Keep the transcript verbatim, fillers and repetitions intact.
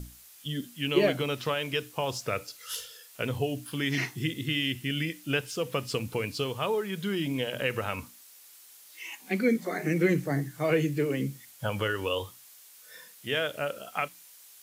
you you know, yeah. we're going to try and get past that. And hopefully he, he, he, he le- lets up at some point. So how are you doing, uh, Abraham? I'm doing fine. I'm doing fine. How are you doing? I'm very well. Yeah, uh, I,